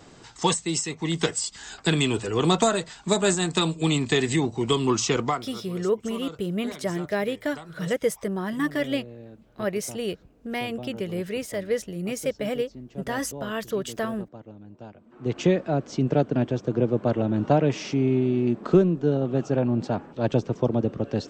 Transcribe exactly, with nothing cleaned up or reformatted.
fostei securități. În minutele următoare vă prezentăm un interviu cu domnul Sherban कि ये लोग मेरी पेमेंट जानकारी का गलत इस्तेमाल ना कर लें और इसलिए मैं इनकी डिलीवरी सर्विस लेने से पहले दस बार सोचता हूँ. De ce ați intrat în această grevă parlamentară și când veți renunța la această formă de protest?